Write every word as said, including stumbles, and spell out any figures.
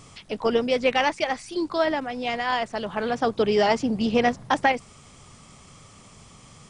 En Colombia, llegar hacia las cinco de la mañana a desalojar a las autoridades indígenas hasta